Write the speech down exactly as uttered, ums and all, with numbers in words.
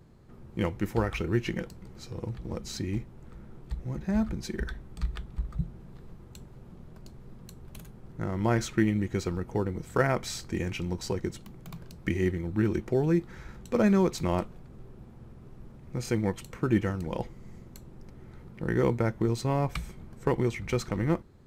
you know, before actually reaching it. So let's see what happens here. Now on my screen, because I'm recording with Fraps, the engine looks like it's behaving really poorly, but I know it's not. This thing works pretty darn well. There we go, back wheels off, front wheels are just coming up.